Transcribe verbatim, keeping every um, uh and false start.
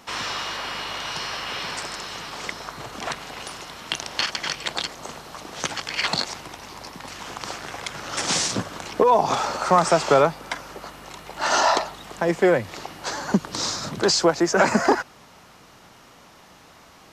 Oh, Christ, that's better. How are you feeling? A bit sweaty, sir.